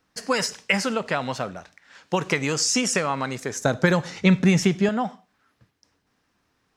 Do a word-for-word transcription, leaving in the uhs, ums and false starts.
Después, eso es lo que vamos a hablar, porque Dios sí se va a manifestar, pero en principio no.